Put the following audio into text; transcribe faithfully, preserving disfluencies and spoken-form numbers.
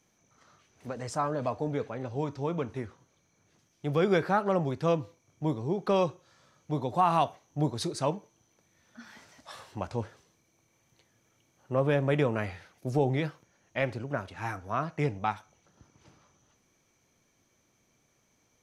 Vậy tại sao anh lại bảo công việc của anh là hôi thối bẩn thỉu? Nhưng với người khác nó là mùi thơm, mùi của hữu cơ, mùi của khoa học, mùi của sự sống. Mà thôi, nói với em mấy điều này cũng vô nghĩa. Em thì lúc nào chỉ hàng hóa, tiền bạc.